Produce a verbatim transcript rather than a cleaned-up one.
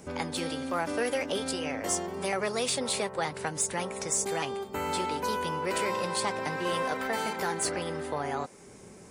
and Judy for a further eight years. Their relationship went from strength to strength, Judy keeping Richard in check and being a perfect on-screen foil.